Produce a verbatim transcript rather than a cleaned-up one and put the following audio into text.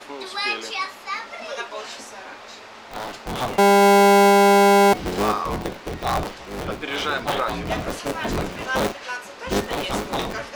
Мы успели. На полчаса раньше. Вау. Опережаем график. Я посылаю, что в двенадцать пятнадцать точно есть.